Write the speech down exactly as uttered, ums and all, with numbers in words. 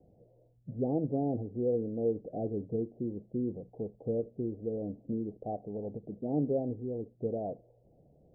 John Brown has really emerged as a go-to receiver. Of course, Crabtree is there and Snead has popped a little bit, but John Brown has really stood out.